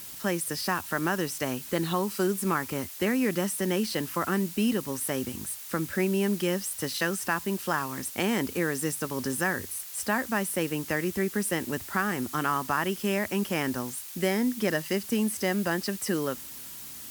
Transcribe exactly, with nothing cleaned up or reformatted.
place to shop for Mother's Day than Whole Foods Market. They're your destination for unbeatable savings, from premium gifts to show-stopping flowers and irresistible desserts. Start by saving thirty-three percent with Prime on all body care and candles. Then get a fifteen stem bunch of tulips